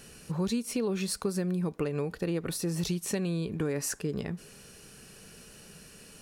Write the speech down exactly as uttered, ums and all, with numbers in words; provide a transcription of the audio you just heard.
hořící ložisko zemního plynu, který je prostě zřícený do jeskyně.